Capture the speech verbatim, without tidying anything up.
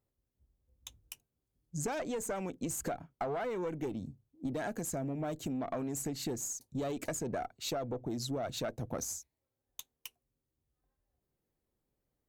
Za a iya samun iska a wayewar gari idan aka samu makin ma'aunin Celsius ya yi ƙasa da sha bakwai zuwa sha takwas.